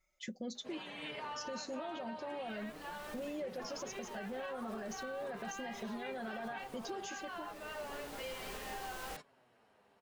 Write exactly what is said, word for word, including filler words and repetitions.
tu construis. Parce que souvent j'entends euh, oui, de toute façon ça se passe pas bien dans ma relation, la personne n'a fait rien, nanana. Et toi tu fais quoi?